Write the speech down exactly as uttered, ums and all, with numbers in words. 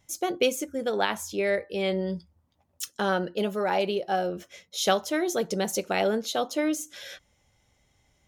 spent basically the last year in um, in a variety of shelters, like domestic violence shelters.